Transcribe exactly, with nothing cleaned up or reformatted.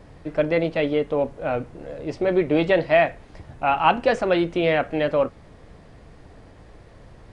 कर देनी चाहिए। तो इसमें भी डिवीज़न है, आप क्या समझती हैं अपने तौर?